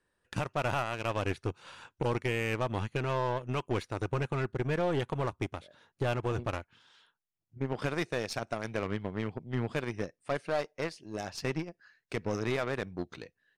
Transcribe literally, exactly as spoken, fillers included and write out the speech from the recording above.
para grabar esto, porque vamos, es que no, no cuesta, te pones con el primero y es como las pipas, ya no puedes parar. Mi mujer dice exactamente lo mismo, mi, mi mujer dice, Firefly es la serie que podría ver en bucle,